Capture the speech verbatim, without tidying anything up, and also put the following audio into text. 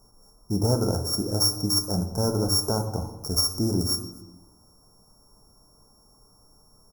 Videble ŝi estis en febla stato, ke spiris.